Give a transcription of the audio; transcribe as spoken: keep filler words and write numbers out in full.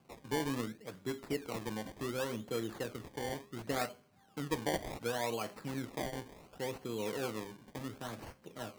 building a, a big ship on the Mosquito in thirty-second floor is that in the box there are like twenty-five, close to or over twenty-five uh,